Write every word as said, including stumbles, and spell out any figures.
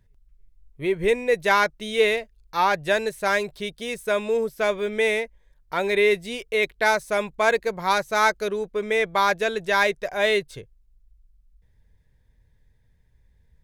विभिन्न जातीय आ जनसाङ्ख्यिकी समूहसबमे अङ्ग्रेजी एक टा सम्पर्क भाषाक रूपमे बाजल जाइत अछि।